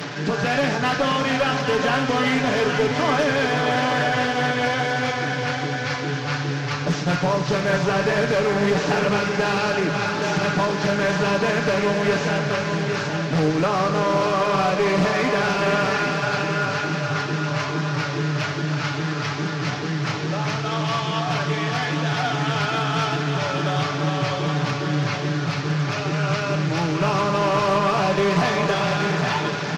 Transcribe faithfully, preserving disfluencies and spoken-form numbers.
تو گره نداری وقت جنگ و این حرف توه اسم فاطمه زده به روی سر بندری اسم فاطمه زده به روی سر مولانا علی حیدر مولانا علی حیدر